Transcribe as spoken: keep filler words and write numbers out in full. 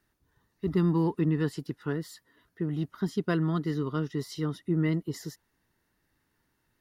Edinburgh University Press publie principalement des ouvrages de sciences humaines et sociales.